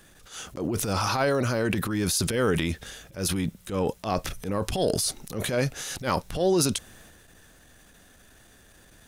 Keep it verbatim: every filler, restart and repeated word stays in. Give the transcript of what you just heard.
with a higher and higher degree of severity as we go up in our poles. Okay? Now, pole is a